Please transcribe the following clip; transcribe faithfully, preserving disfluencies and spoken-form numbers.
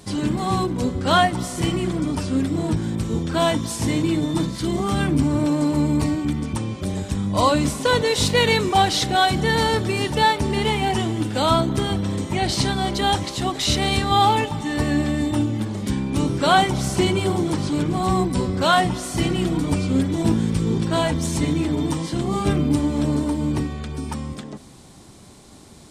Bu kalp seni unutur mu? Bu kalp seni unutur mu? Oysa düşlerim başkaydı, birdenbire yarım kaldı. Yaşanacak çok şey vardı. Bu kalp seni unutur mu? Bu kalp seni unutur mu? Bu kalp seni unutur mu?